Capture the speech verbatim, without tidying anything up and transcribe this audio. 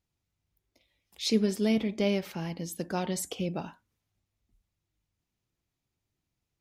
She was later deified as the goddess Kheba.